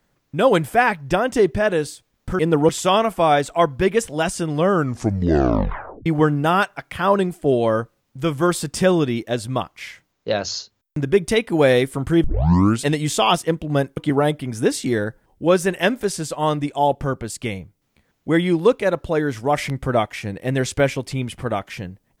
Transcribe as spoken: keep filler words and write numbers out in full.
No, in fact, Dante Pettis in the personifies our biggest lesson learned from Learn. We were not accounting for the versatility as much. Yes. And the big takeaway from previous and that you saw us implement rookie rankings this year was an emphasis on the all-purpose game, where you look at a player's rushing production and their special teams production,